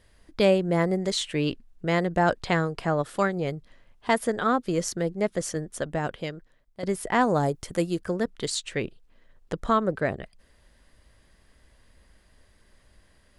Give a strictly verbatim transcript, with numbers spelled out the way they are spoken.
Day man in the street, man about town Californian, has an obvious magnificence about him that is allied to the eucalyptus tree, the pomegranate,